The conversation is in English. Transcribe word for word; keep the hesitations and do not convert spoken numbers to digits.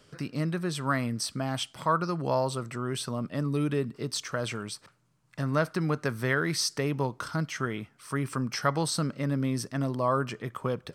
At the end of his reign, smashed part of the walls of Jerusalem and looted its treasures, and left him with a very stable country, free from troublesome enemies and a large equipped